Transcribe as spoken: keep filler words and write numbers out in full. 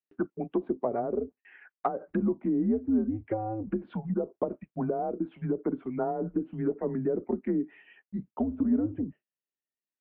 este punto separar a, de lo que ella se dedica, de su vida particular, de su vida personal, de su vida familiar, porque y construyeron su